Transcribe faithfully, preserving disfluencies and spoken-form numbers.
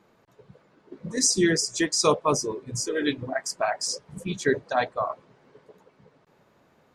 This year's jigsaw puzzle, inserted in wax packs, featured Ty Cobb.